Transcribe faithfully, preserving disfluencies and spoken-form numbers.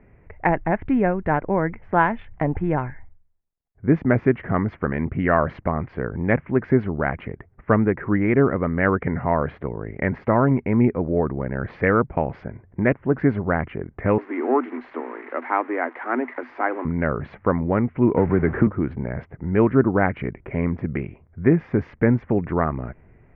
at f d o dot org slash N P R. This message comes from N P R sponsor Netflix's Ratched, from the creator of American Horror Story and starring Emmy Award winner Sarah Paulson. Netflix's Ratched tells the origin story of how the iconic asylum nurse from One Flew Over the Cuckoo's Nest, Mildred Ratched, came to be. This suspenseful drama